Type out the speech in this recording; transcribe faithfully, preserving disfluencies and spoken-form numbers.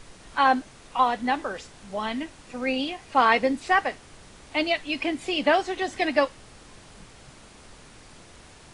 um, odd numbers, one, three, five, and seven. And yet you can see those are just going to go